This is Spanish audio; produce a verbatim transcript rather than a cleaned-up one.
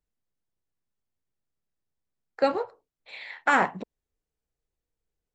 ¿Cómo? Ah,